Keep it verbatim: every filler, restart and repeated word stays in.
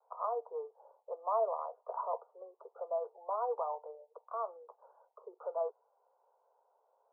I do in my life that helps me to promote my well-being and to promote